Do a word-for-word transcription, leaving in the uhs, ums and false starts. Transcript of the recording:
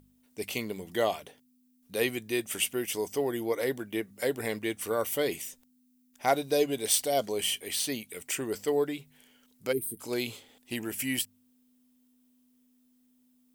the kingdom of God. David did for spiritual authority what Abraham did for our faith. How did David establish a seat of true authority? Basically, he refused